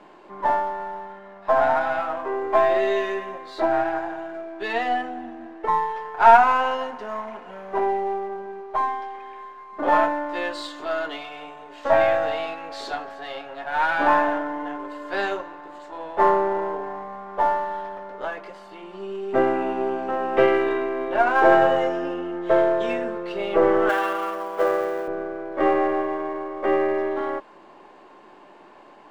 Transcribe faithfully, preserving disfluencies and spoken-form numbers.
How this happened, I don't know, but this funny feeling, something I've never felt before, like a thief at night, you came around.